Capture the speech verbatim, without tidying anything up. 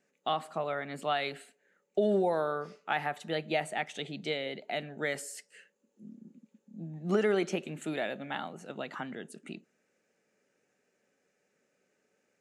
off color in his life, or I have to be like, yes, actually he did, and risk literally taking food out of the mouths of like hundreds of people.